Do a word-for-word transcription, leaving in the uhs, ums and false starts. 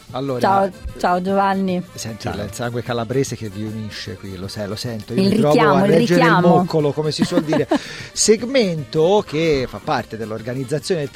Allora, ciao, ciao Giovanni. Senti ciao. Il sangue calabrese che vi unisce qui, lo sai, lo sento. Io il mi richiamo, trovo a reggere il, il moccolo, come si suol dire. Segmento che fa parte dell'organizzazione del